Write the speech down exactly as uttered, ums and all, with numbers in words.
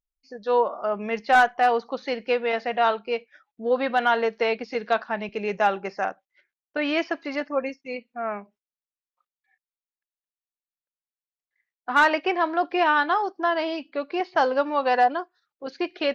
जो अ, मिर्चा आता है उसको सिरके में ऐसे डाल के वो भी बना लेते हैं कि सिरका खाने के लिए दाल के साथ। तो ये सब चीजें थोड़ी सी, हाँ। हाँ लेकिन हम लोग के यहाँ ना उतना नहीं, क्योंकि ये सलगम वगैरह ना उसकी खेती